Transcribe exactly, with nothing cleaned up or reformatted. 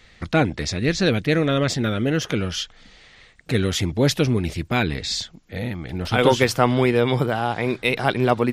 importantes. Ayer se debatieron nada más y nada menos que los que los impuestos municipales. ¿eh? Nosotros... Algo que está muy de moda en, en la política